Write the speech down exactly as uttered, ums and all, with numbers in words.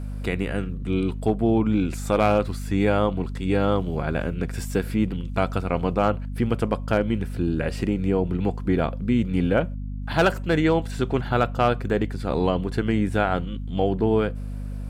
يعني أن بالقبول الصلاة والصيام والقيام، وعلى أنك تستفيد من طاقة رمضان فيما تبقى منه في العشرين يوم المقبلة بإذن الله. حلقتنا اليوم ستكون حلقة كذلك إن شاء الله متميزة عن موضوع